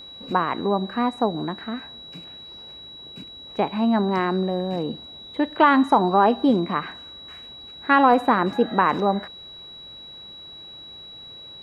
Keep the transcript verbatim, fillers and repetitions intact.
บาทรวมค่าส่งนะคะจัดให้งามๆเลยชุดกลางสองร้อยกิ่งค่ะห้าร้อยสามสิบบาทรวม